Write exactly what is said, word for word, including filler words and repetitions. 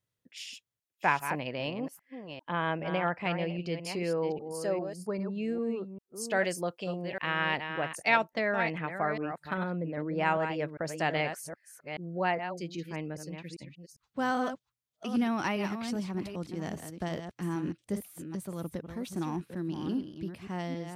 fascinating. Um, and Erica, I know you did too. So when you started looking at what's out there and how far we've come and the reality of prosthetics, what did you find most interesting? Well, you know, I actually haven't told you this, but um, this is a little bit personal for me because